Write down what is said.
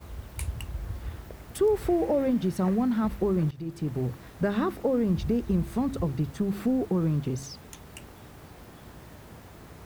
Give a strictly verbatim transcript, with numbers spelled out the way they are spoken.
Two full oranges and one half orange dey table. The half orange dey in front of the two full oranges.